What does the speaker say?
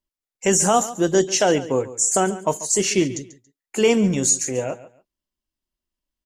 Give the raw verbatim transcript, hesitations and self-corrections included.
His half-brother Charibert, son of Sischild, claimed Neustria.